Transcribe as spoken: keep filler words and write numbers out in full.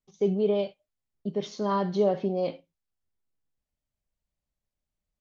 seguire i personaggi alla fine